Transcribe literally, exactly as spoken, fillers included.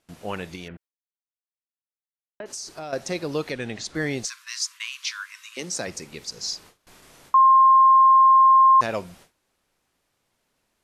on a D M C. Let's uh, take a look at an experience of this nature and the insights it gives us. That'll